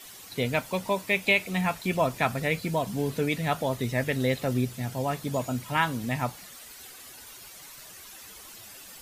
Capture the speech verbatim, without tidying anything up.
เสียงกับก็ก็แก๊กๆนะครับคีย์บอร์ดกลับมาใช้คีย์บอร์ดบลูสวิตช์นะครับปกติใช้เป็นเลดสวิตช์นะครับเพราะว่าคีย์บอร์ดมันพลั่งนะครับ